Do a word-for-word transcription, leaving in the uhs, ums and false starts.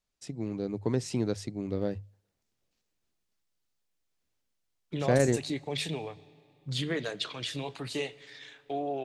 Segunda, no comecinho da segunda, vai. Nossa, isso Sério? aqui continua. De verdade, continua porque